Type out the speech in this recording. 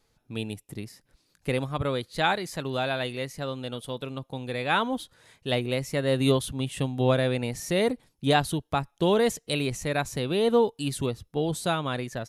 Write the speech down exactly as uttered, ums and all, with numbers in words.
Ministries. Queremos aprovechar y saludar a la iglesia donde nosotros nos congregamos, la Iglesia de Dios Mission Boa de Benecer, y a sus pastores Eliezer Acevedo y su esposa Marisa